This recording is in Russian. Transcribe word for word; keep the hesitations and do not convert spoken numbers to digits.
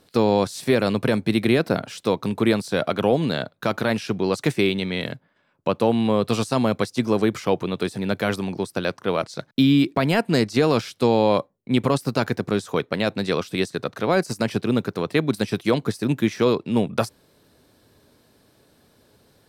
то сфера, ну, прям перегрета, что конкуренция огромная, как раньше было с кофейнями. Потом то же самое постигло вейп-шопы, ну, то есть они на каждом углу стали открываться. И понятное дело, что не просто так это происходит. Понятное дело, что если это открывается, значит, рынок этого требует, значит, емкость рынка еще, ну, достаточно.